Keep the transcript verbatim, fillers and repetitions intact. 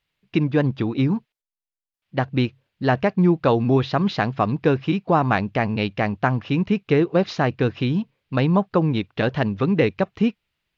kinh doanh chủ yếu. Đặc biệt là các nhu cầu mua sắm sản phẩm cơ khí qua mạng càng ngày càng tăng khiến thiết kế website cơ khí, máy móc công nghiệp trở thành vấn đề cấp thiết.